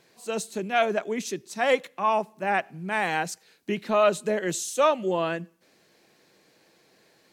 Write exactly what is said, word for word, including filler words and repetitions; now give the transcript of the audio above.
us to know that we should take off that mask because there is someone